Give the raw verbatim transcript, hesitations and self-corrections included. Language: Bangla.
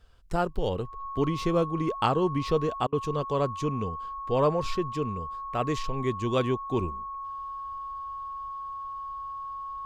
তারপর, পরিষেবাগুলি আরও বিশদে আলোচনা করার জন্য পরামর্শের জন্য তাদের সঙ্গে যোগাযোগ করুন।